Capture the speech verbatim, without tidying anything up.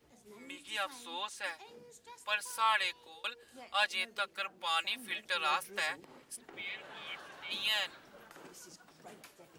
मिगी अफसोस ऐ, पर साढ़े कोल अजें तक्कर पानी फिल्टर आस्तै स्पेयर पार्ट्स नेईं हैन।